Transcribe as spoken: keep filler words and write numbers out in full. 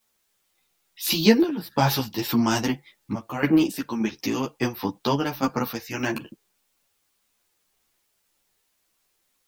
Siguiendo los pasos de su madre, McCartney se convirtió en fotógrafa profesional.